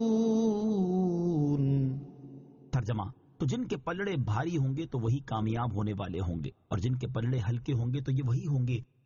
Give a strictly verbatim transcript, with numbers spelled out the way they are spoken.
तर्जमा, तो जिनके पलड़े भारी होंगे तो वही कामयाब होने वाले होंगे और जिनके पलड़े हल्के होंगे तो ये वही होंगे